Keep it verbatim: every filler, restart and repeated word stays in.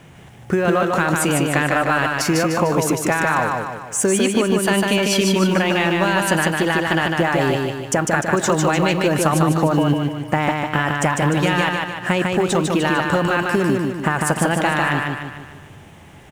เพื่อลดความเสี่ยงการระบาดเชื้อโควิด สิบเก้า สื่อญี่ปุ่นซังเกชิมุนรายงานว่าสนามกีฬาขนาดใหญ่จำกัดผู้ชมไว้ไม่เกิน สองหมื่น คนแต่อาจจะอนุญาตให้ผู้ชมกีฬาเพิ่มมากขึ้นหากสถานการณ์